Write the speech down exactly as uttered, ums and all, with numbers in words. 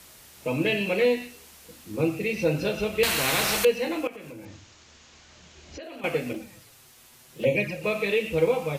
તમને મને મંત્રી, સંસદ સભ્ય, ધારાસભ્ય શેના માટે બનાવે? શેના માટે બનાવે? લેખા છપ્પા પહેરીને ફરવા